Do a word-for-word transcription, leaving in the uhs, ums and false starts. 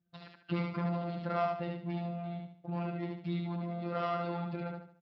Incontrate quindi con l'obiettivo di migliorare oltre